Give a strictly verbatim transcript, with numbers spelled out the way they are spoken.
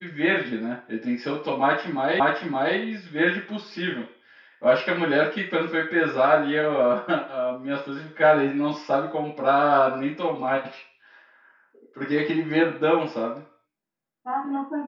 verde, né? Ele tem que ser o tomate mais, tomate mais verde possível. Eu acho que a mulher que, quando foi pesar ali, a, a minhas coisas, cara, ele não sabe comprar nem tomate. Porque é aquele verdão, sabe? Ah, não foi